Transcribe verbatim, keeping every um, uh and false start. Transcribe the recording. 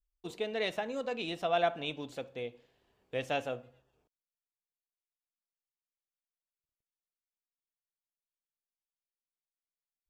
उसके अंदर ऐसा नहीं होता कि ये सवाल आप नहीं पूछ सकते, वैसा सब।